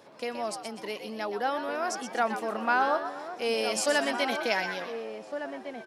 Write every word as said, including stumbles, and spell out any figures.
que hemos entre inaugurado nuevas y transformado eh, solamente en este año.